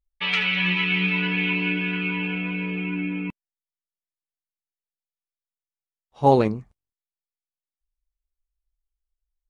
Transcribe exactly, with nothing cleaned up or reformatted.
hauling,